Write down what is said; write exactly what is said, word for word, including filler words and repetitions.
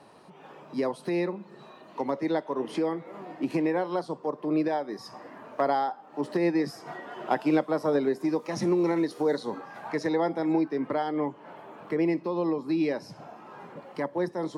y austero, combatir la corrupción y generar las oportunidades para ustedes aquí en la Plaza del Vestido, que hacen un gran esfuerzo, que se levantan muy temprano, que vienen todos los días, que apuestan su